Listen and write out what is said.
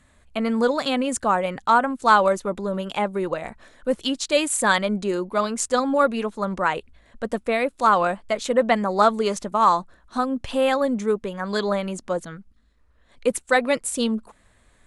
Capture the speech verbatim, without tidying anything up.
And in little Annie's garden, autumn flowers were blooming everywhere, with each day's sun and dew growing still more beautiful and bright. But the fairy flower, that should have been the loveliest of all, hung pale and drooping on little Annie's bosom. Its fragrance seemed